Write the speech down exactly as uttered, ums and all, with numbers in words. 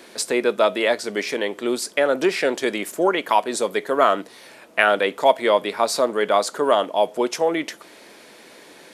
stated that the exhibition includes, in addition to the forty copies of the Quran and a copy of the Hassan Rida's Quran, of which only two